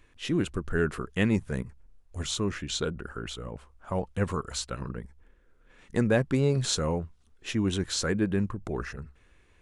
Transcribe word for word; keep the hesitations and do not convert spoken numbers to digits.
She was prepared for anything, or so she said to herself, however astounding. And that being so, she was excited in proportion.